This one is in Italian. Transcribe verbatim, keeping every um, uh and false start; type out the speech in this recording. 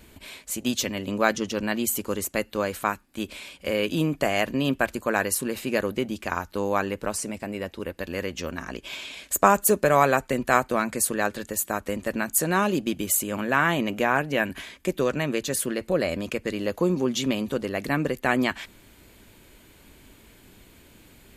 Si dice nel linguaggio giornalistico rispetto ai fatti eh, interni, in particolare sulle Figaro dedicato alle prossime candidature per le regionali. Spazio però all'attentato anche sulle altre testate internazionali, B B C Online, Guardian, che torna invece sulle polemiche per il coinvolgimento della Gran Bretagna